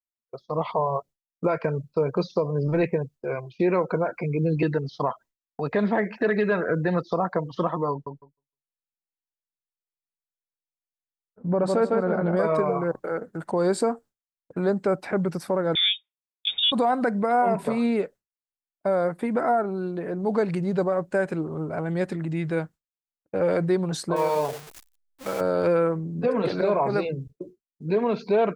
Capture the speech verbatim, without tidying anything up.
الصراحة لا، كانت قصة بالنسبة لي كانت مثيرة، وكان لا كان جميل جدا الصراحة. وكان في حاجات كتيرة جدا قدمت صراحة، كان بصراحة بقى باراسايت من باراسايت من الانميات ال- آه الكويسه اللي انت تحب تتفرج عليها. برضه عندك بقى في ممتع. آه، في بقى ال- الموجه الجديده بقى بتاعت ال- الانميات الجديده، ديمون سلاير. اه، ديمون سلاير بتتكلم عظيم. ديمون سلاير